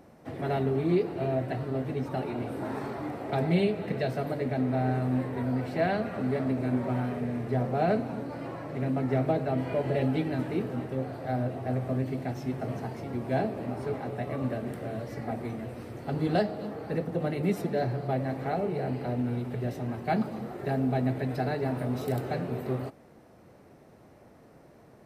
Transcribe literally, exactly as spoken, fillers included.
melalui uh, teknologi digital ini. Kami kerjasama dengan Bank Indonesia, kemudian dengan Bank Jabar, dengan Bank Jabar dalam co-branding nanti untuk uh, elektronifikasi transaksi juga, termasuk A T M dan uh, sebagainya. Alhamdulillah dari pertemuan ini sudah banyak hal yang kami kerjasamakan dan banyak rencana yang kami siapkan untuk